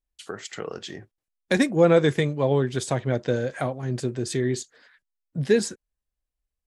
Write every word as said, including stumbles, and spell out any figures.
first trilogy. I think one other thing, while we're just talking about the outlines of the series, this